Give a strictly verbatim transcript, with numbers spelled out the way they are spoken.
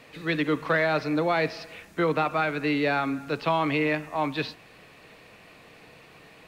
Really good crowds, and the way it's built up over the um, the time here, I'm just